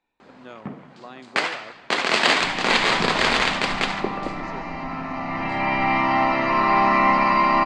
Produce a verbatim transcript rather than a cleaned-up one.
No, line well out.